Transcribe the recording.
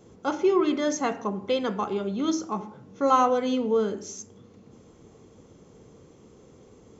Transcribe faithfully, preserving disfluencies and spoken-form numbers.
A few readers have complained about your use of flowery words.